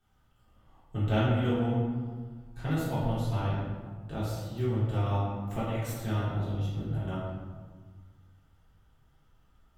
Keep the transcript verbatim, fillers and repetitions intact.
Und dann wiederum kann es auch noch sein, dass hier und da von extern, also nicht nur in einer